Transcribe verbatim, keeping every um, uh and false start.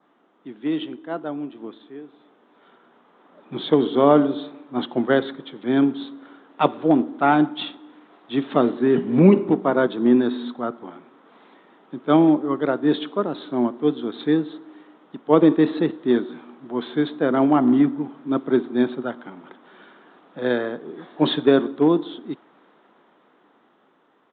e vejo em cada um de vocês, nos seus olhos, nas conversas que tivemos, a vontade de fazer muito por Pará de Minas nesses quatro anos. Então, eu agradeço de coração a todos vocês e podem ter certeza, vocês terão um amigo na presidência da Câmara. É, considero todos e